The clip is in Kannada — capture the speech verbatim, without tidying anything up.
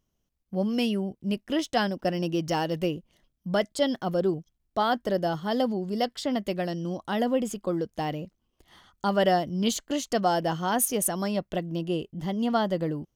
ಒಮ್ಮೆಯೂ ನಿಕೃಷ್ಟಾನುಕರಣೆಗೆ ಜಾರದೆ, ಬಚ್ಚನ್ ಅವರು ಪಾತ್ರದ ಹಲವು ವಿಲಕ್ಷಣತೆಗಳನ್ನು ಅಳವಡಿಸಿಕೊಳ್ಳುತ್ತಾರೆ, ಅವರ ನಿಷ್ಕೃಷ್ಟವಾದ ಹಾಸ್ಯ ಸಮಯಪ್ರಜ್ಞೆಗೆ ಧನ್ಯವಾದಗಳು.